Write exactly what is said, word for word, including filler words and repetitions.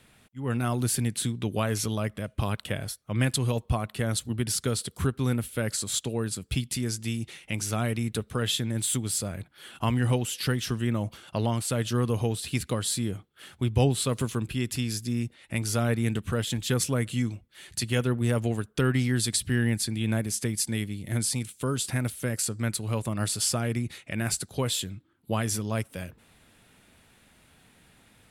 You are now listening to the Why Is It Like That podcast, a mental health podcast where we discuss the crippling effects of stories of P T S D, anxiety, depression, and suicide. I'm your host, Trey Trevino, alongside your other host, Heath Garcia. We both suffer from P T S D, anxiety, and depression just like you. Together, we have over thirty years experience in the United States Navy and have seen firsthand effects of mental health on our society and asked the question, why is it like that?